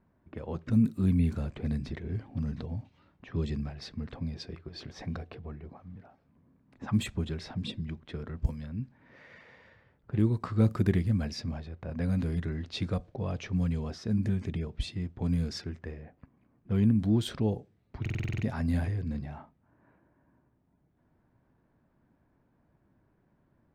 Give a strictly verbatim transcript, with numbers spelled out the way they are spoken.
이게 어떤 의미가 되는지를 오늘도 주어진 말씀을 통해서 이것을 생각해 보려고 합니다. 삼십오 절 삼십육 절을 보면 그리고 그가 그들에게 말씀하셨다. 내가 너희를 지갑과 주머니와 샌들들이 없이 보내었을 때 너희는 무엇으로 부르지 아니하였느냐?